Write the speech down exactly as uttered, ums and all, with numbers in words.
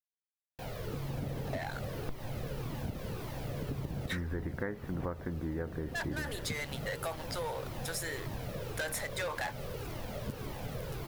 你这里该是发生一样的事。那你觉得你的工作就是的成就感？